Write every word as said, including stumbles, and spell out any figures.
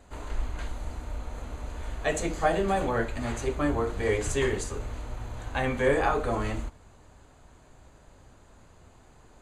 I take pride in my work, and I take my work very seriously. I am very outgoing,